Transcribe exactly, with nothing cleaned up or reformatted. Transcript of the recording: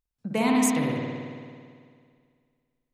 Banister.